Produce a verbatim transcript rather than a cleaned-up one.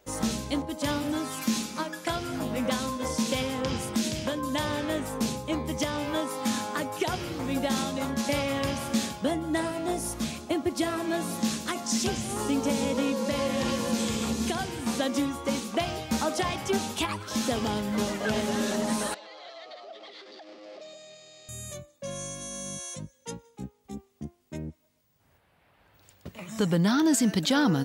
in pajamas are coming down the stairs. Bananas in pajamas are coming down in pairs. Bananas in pajamas are chasing teddy bears. 'Cause on Tuesdays they all try to catch them unawares. The bananas in pajama